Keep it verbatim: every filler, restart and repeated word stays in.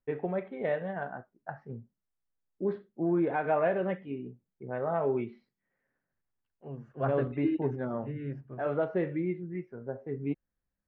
ver como é que é, né? A- Assim, os, os, a galera, né, que, que vai lá, os, Os, o não é os bispos, arcebispos, não. bispos. É os arcebispos, isso, os arcebispos.